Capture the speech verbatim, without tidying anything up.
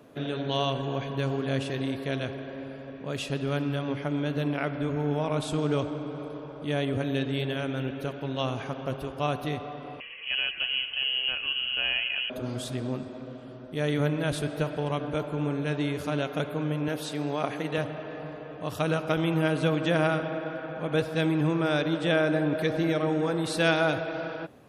إلا الله وحده لا شريك له، وأشهد أن محمدًا عبده ورسوله. يا أيها الذين آمنوا اتقوا الله حق تقاته المسلمون. يا أيها الناس اتقوا ربكم الذي خلقكم من نفس واحدة وخلق منها زوجها وبث منهما رجالا كثيرا ونساء